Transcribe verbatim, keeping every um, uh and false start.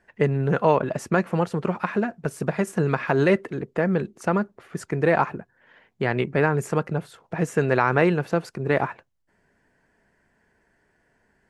ان اه الاسماك في مرسى مطروح احلى، بس بحس ان المحلات اللي بتعمل سمك في اسكندريه احلى. يعني بعيد عن السمك نفسه، بحس ان العمايل نفسها في اسكندريه احلى.